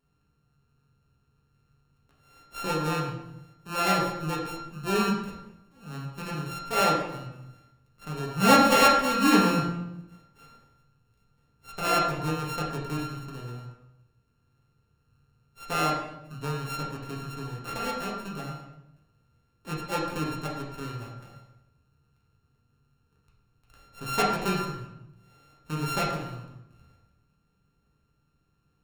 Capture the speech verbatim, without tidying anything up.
The second